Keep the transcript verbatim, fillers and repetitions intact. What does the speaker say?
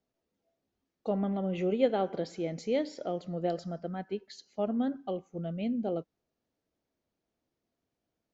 Com en la majoria d'altres ciències, els models matemàtics formen el fonament de l'economia.